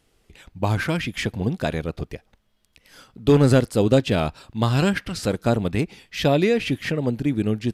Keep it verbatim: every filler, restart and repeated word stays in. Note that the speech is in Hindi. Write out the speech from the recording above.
भाषा शिक्षक म्हणून कार्यरत होत्या. दोन हजार चौदाच्या महाराष्ट्र सरकारमध्ये शालेय शिक्षण मंत्री विनोदजी